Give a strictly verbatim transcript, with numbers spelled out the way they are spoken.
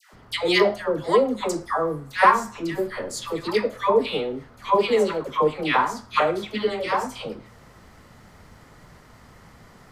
And yet their boiling points are vastly different. So if you look at propane, propane is like a propane gas. Why do we keep it in a gas tank?